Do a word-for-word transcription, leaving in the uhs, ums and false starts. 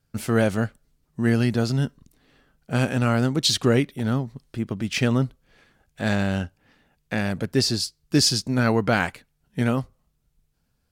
forever, really, doesn't it? Uh, in Ireland, which is great, you know, people be chilling. Uh, uh, but this is this is now we're back, you know.